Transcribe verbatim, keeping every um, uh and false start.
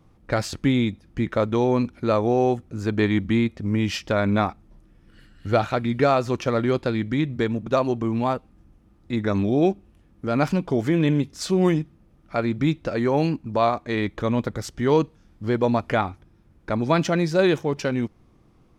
כספית, פיקדון, לרוב זה בריבית משתנה. והחגיגה הזאת של עליות הריבית במוקדם או במועט ייגמרו, ואנחנו קרובים למיצוי הריבית היום בקרנות הכספיות ובמכה. כמובן שאני זהיר, יכול להיות שאני